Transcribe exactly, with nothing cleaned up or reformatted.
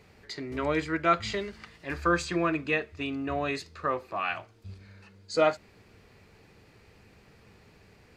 to noise reduction, and first you want to get the noise profile. So after